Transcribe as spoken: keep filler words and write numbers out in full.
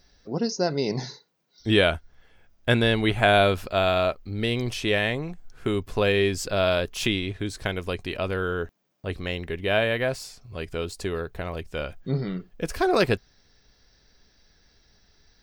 what does that mean? Yeah. And then we have uh, Ming Chiang, who plays uh, Chi, who's kind of like the other like main good guy, I guess. Like those two are kind of like the... Mm-hmm. It's kind of like a...